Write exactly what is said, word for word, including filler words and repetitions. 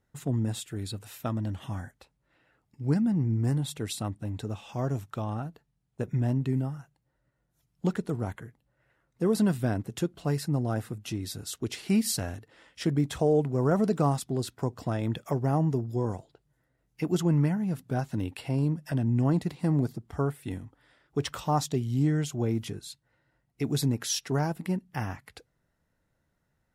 mysteries of the feminine heart. Women minister something to the heart of God that men do not. Look at the record. There was an event that took place in the life of Jesus, which he said should be told wherever the gospel is proclaimed around the world. It was when Mary of Bethany came and anointed him with the perfume, which cost a year's wages. It was an extravagant act